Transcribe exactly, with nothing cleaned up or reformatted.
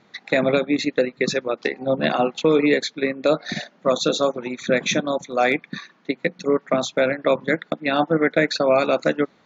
Camera भी इसी तरीके से बात है। इन्होंने also he explain the process of refraction of light, ठीक है, थ्रू ट्रांसपेरेंट ऑब्जेक्ट। अब यहाँ पे बेटा एक सवाल आता है जो